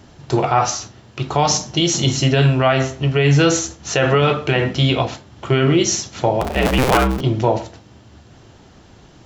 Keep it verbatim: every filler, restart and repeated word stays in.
to us, because this incident rise, raises several plenty of queries for everyone involved.